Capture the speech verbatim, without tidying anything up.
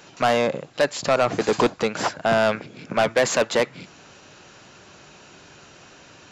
My let's start off with the good things. Um, my best subject